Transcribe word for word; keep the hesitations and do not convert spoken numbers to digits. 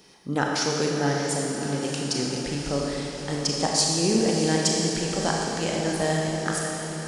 natural good manners and you know they can do with people. And if that's you and you like to do with people, that could be another aspect.